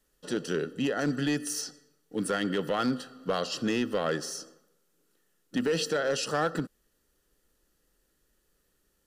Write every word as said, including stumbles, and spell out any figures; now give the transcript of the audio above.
wie ein Blitz, und sein Gewand war schneeweiß. Die Wächter erschraken